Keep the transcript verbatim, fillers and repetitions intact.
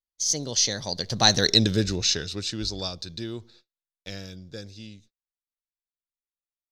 single shareholder to buy their individual shares, which he was allowed to do. And then he